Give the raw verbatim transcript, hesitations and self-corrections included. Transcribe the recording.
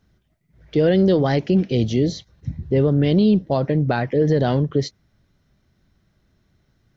During the Viking Ages, there were many important battles around Christiania.